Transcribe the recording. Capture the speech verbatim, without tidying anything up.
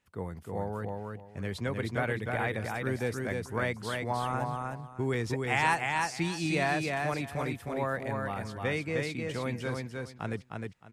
going, going forward. forward. And there's nobody, and there's better, nobody to guide, better us, guide through us this than Greg, Greg Swan, Swan, who is, who is at, at C E S twenty twenty-four in Las, Las Vegas. Vegas. He joins, he joins us on the... On the on